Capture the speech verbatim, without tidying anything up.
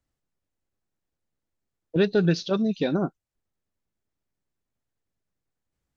अरे तो डिस्टर्ब नहीं किया ना।